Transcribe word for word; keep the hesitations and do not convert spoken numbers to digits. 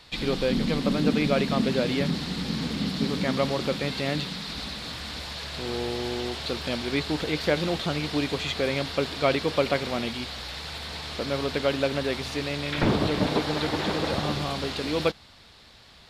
मुश्किल होता है क्योंकि हमें पता नहीं चलता कि गाड़ी कहाँ पे जा रही है। तो इसको कैमरा मोड करते हैं चेंज, तो चलते हैं। अब इसको एक साइड से ना उठाने की पूरी कोशिश करेंगे हम, पल, गाड़ी को पलटा करवाने की। तब मेरे को लगता है गाड़ी लग ना जाए किसी से। नहीं नहीं नहीं, हाँ हाँ भाई चलिए। वो